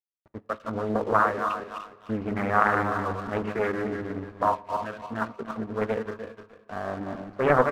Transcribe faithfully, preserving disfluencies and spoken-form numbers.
What like using A I, you know, make sure you stop and everything else that comes with it. Um, so yeah,